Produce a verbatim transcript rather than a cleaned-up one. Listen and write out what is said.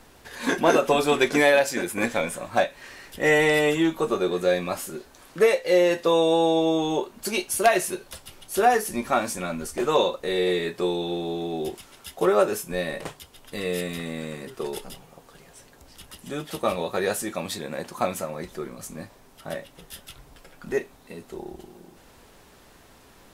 まだ登場できないらしいですね、カメさん。はい。えー、いうことでございます。で、えーと、次、スライス。スライスに関してなんですけど、えーと、これはですね、えーと、ループとかの方が分かりやすいかもしれないと、カメさんは言っておりますね。はい。で、えーと、